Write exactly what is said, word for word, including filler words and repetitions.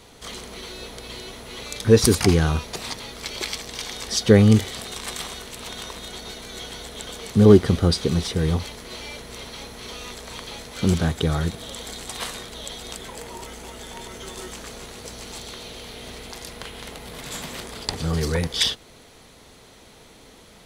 This is the uh, strained millicomposite material from the backyard. Really rich.